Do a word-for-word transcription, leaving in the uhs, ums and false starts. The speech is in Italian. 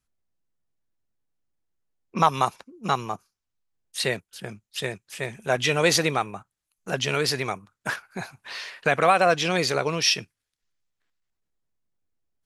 Mamma, mamma. Sì, sì, sì, sì. La genovese di mamma. La genovese di mamma. L'hai provata la genovese? La conosci?